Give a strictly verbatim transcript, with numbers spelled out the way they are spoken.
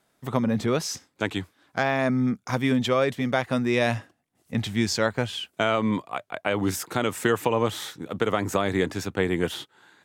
for coming in to us. Thank you. Um, have you enjoyed being back on the uh, interview circuit? Um, I, I was kind of fearful of it, a bit of anxiety anticipating it.